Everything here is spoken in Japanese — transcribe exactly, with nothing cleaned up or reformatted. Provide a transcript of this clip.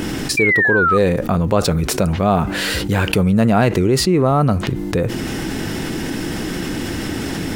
してるところであのばあちゃんが言ってたのが、いや今日みんなに会えて嬉しいわなんて言って、